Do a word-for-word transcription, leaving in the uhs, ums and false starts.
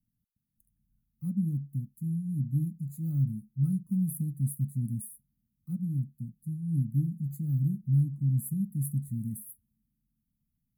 アビオット ティーイーブイワン マイク音声テスト中です。アビオット ティーイーブイワン マイク音声テスト中です。